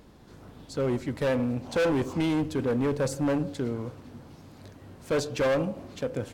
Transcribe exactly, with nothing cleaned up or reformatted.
So if you can turn with me to the New Testament, to First John chapter